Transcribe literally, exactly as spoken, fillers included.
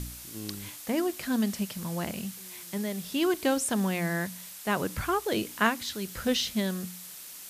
mm. they would come and take him away. And then he would go somewhere that would probably actually push him